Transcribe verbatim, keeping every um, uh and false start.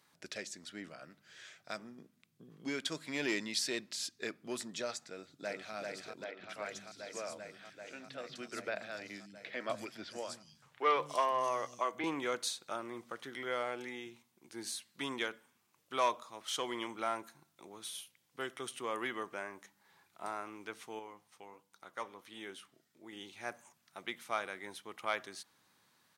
the tastings we run. Um, we were talking earlier, and you said it wasn't just a late harvest, late, late harvest as well. Can you tell us a little bit about how you came up with this wine? Well, our our vineyards, and in particularly this vineyard block of Sauvignon Blanc, was very close to a riverbank, and therefore, for a couple of years, we had a big fight against botrytis.